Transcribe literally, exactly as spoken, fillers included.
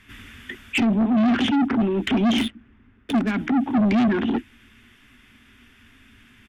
Je vous remercie pour mon fils qui va beaucoup bien.